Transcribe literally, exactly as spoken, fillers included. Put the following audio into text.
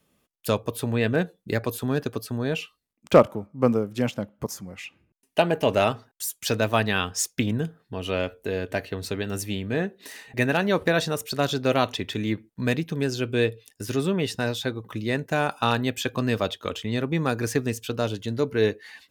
Co, podsumujemy? Ja podsumuję, ty podsumujesz? Czarku, będę wdzięczny, jak podsumujesz. Ta metoda sprzedawania spin, może tak ją sobie nazwijmy, generalnie opiera się na sprzedaży doradczej, czyli meritum jest, żeby zrozumieć naszego klienta, a nie przekonywać go, czyli nie robimy agresywnej sprzedaży. Dzień dobry,